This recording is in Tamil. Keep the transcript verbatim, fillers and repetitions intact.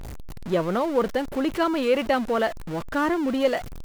எவனோ ஒருத்தன் குளிக்காம ஏறிட்டான் போல, உக்கார முடியல.